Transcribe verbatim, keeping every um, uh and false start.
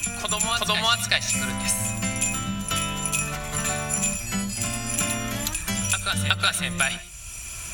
子供扱い、子供扱いしてくるんです。アクア先輩